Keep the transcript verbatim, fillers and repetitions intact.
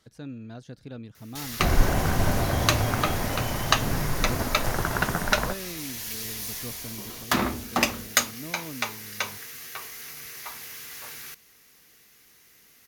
בעצם מאז שהתחילה המלחמה, בטוח שאני בקרוב, בנון,